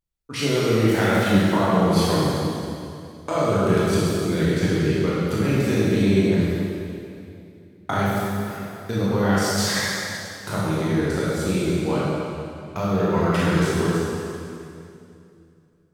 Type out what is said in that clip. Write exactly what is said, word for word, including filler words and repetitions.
Fortunately, we've had a few problems from other bits of negativity, but the main thing being I've in the last couple of years, I've seen what other bartenders were